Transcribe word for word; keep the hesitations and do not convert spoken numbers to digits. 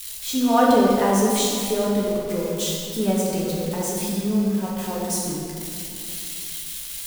She halted as if she feared to approach. He hesitated as if he knew not how to speak.